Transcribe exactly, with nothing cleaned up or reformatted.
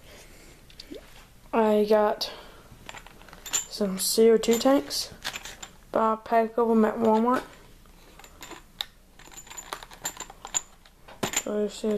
I got some C O two tanks. Bought a pack of them at Walmart. So